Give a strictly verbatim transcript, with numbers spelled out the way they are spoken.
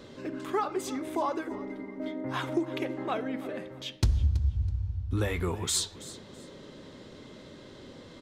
I promise you, Father, I will get my revenge. Legos.